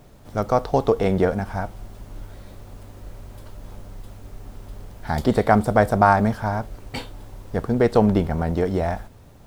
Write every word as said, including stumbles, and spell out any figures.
แล้วก็โทษตัวเองเยอะนะครับหากิจกรรมสบายๆไหมครับอย่าเพิ่งไปจมดิ่งกับมันเยอะแยะ